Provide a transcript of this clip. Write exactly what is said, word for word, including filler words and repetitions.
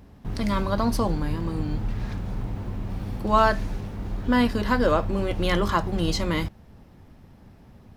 แต่งานมันก็ต้องส่งไหมอะมึงกูว่าไม่คือถ้าเกิดว่ามึงมีงานลูกค้าพรุ่งนี้ใช่ไหม